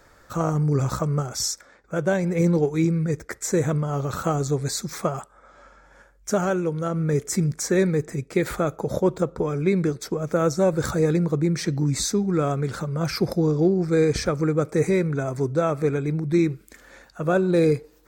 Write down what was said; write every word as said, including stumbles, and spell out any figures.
מול החמאס, ועדיין אין רואים את קצה המערכה הזו וסופה. צה"ל אומנם צמצם את היקף הכוחות הפועלים ברצועת עזה, וחיילים רבים שגויסו למלחמה שוחררו ושבו לבתיהם, לעבודה וללימודים. אבל